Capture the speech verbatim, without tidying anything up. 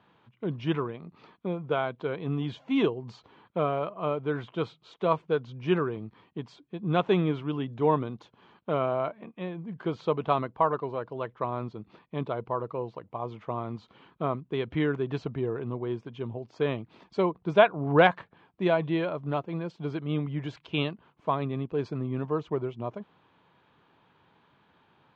jittering, uh, that uh, in these fields, uh, uh, there's just stuff that's jittering. It's it, nothing is really dormant, uh, and, and because subatomic particles like electrons and antiparticles like positrons, um, they appear, they disappear in the ways that Jim Holt's saying. So does that wreck the idea of nothingness? Does it mean you just can't find any place in the universe where there's nothing?